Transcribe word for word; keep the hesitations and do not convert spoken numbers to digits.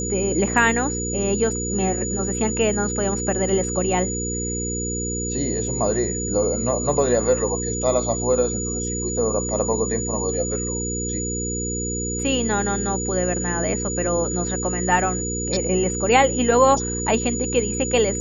este, lejanos, eh, ellos me, nos decían que no nos podíamos perder el Escorial. Sí, eso en Madrid. Lo, no, no podrías verlo porque está a las afueras, entonces si fuiste para poco tiempo no podrías verlo. Sí. Sí, no, no, no pude ver nada de eso, pero nos recomendaron el, el Escorial. Y luego hay gente que dice que el